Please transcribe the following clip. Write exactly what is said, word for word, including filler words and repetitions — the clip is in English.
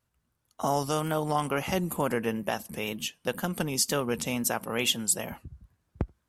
Although no longer headquartered in Bethpage, the company still retains operations there.